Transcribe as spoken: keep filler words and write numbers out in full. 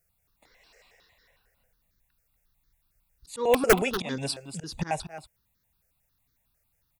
So over the weekend, this this past past